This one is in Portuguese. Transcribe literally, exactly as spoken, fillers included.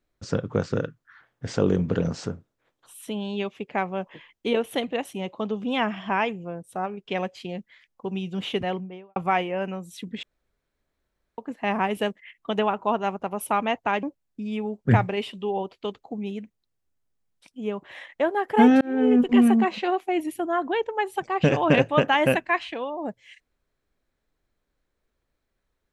essa, com essa, essa lembrança. Sim, eu ficava. Eu sempre assim, é quando vinha a raiva, sabe? Que ela tinha comido um chinelo meu, Havaianas, tipo, poucos reais. ela- Quando eu acordava, tava só a metade e o cabresto do outro todo comido. E eu, eu não acredito que essa cachorra fez isso, eu não aguento mais essa cachorra, eu vou dar essa cachorra.